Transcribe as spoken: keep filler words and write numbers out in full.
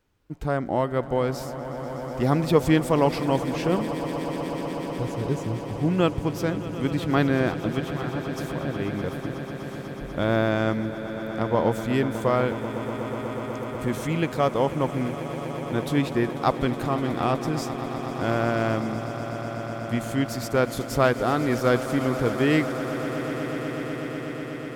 Time Orga Boys, die haben dich auf jeden Fall auch schon auf dem Schirm. Das ist es. hundert Prozent würde ich meine, würde ich meine Hand ins Feuer legen dafür. Ähm, aber auf jeden Fall für viele gerade auch noch ein, natürlich den Up-and-Coming Artist. Ähm, wie fühlt es sich da zurzeit an? Ihr seid viel unterwegs.